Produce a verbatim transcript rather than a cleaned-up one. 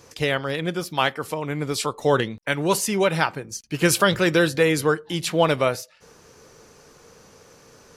camera, into this microphone, into this recording, and we'll see what happens. Because frankly, there's days where each one of us